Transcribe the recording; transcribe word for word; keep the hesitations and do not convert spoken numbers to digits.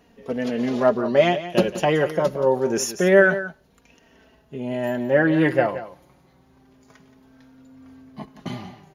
Put in a new rubber mat, got a tire cover over the spare, and there you go.